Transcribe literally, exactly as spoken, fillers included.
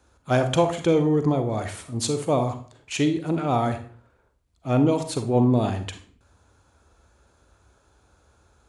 I have talked it over with my wife, and so far she and I are not of one mind.